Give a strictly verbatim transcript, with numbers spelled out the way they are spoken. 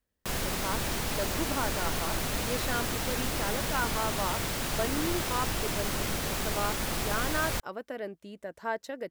तथा लघुबाधाः येषाम् उपरि चालकाः वा बन्नी हाप् कुर्वन्ति अथवा यानात् अवतरन्ति तथा च गच्छन्ति।